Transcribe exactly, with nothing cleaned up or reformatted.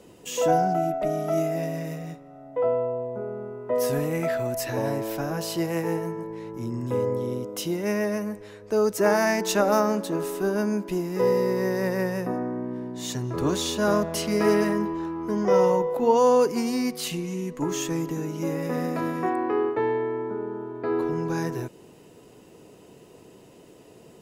顺利毕业，最后才发现，一年一天都在唱着分别。剩多少天能熬过一起不睡的夜？空白的。